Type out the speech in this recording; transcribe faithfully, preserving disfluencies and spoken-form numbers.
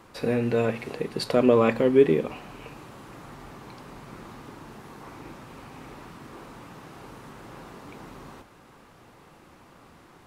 And uh, you can take this time to like our video.